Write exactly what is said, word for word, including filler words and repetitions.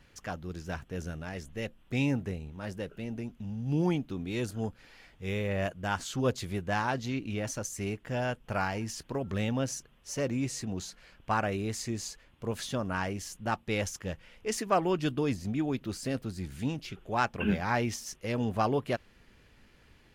pescadores artesanais dependem, mas dependem muito mesmo é, da sua atividade, e essa seca traz problemas seríssimos para esses profissionais da pesca. Esse valor de dois mil oitocentos e vinte e quatro reais é um valor que